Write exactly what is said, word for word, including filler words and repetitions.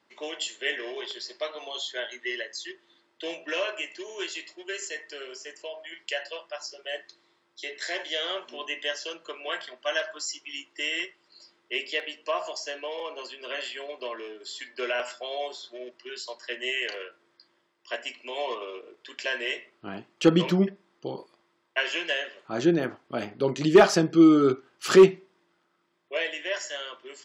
coach vélo, et je ne sais pas comment je suis arrivé là-dessus. Ton blog et tout, et j'ai trouvé cette, cette formule quatre heures par semaine qui est très bien pour des personnes comme moi qui n'ont pas la possibilité et qui n'habitent pas forcément dans une région dans le sud de la France où on peut s'entraîner euh, pratiquement euh, toute l'année. Ouais. Tu habites où? Pour... À Genève. À Genève, ouais. Donc l'hiver c'est un peu frais. Ouais, l'hiver c'est un peu